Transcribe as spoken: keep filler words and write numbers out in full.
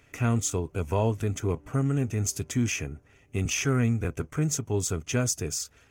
council evolved into a permanent institution, ensuring that the principles of justice,